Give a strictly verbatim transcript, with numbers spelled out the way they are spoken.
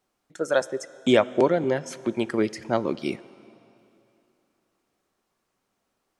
возрастать и опора на спутниковые технологии.